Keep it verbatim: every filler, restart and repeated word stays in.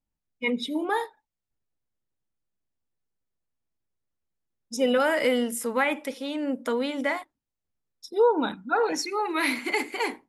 كمشومة. مش اللي هو الصباع التخين الطويل ده؟ شومة، هو شومة.